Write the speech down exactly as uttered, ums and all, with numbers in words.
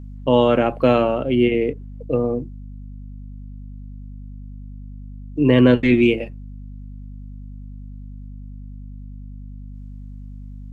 और आपका ये अ, नैना देवी है।